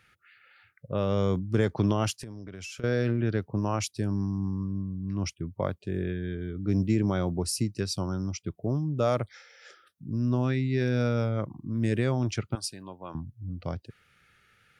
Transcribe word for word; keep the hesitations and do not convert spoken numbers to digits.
recunoaștem greșeli, recunoaștem, nu știu, poate gândiri mai obosite sau nu știu cum, dar noi mereu încercăm să inovăm în toate.